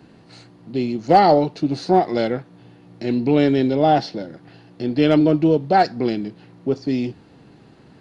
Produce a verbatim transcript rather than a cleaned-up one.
the vowel to the front letter and blend in the last letter. And then I'm going to do a back blending with the